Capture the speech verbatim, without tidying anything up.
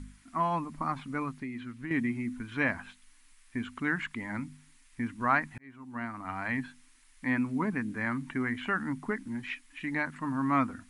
all the possibilities of beauty he possessed, his clear skin, his bright hazel brown eyes, and wedded them to a certain quickness she got from her mother.